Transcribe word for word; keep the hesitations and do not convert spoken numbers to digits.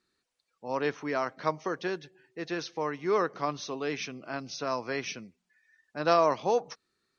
Or if we are comforted, it is for your consolation and salvation. And our hope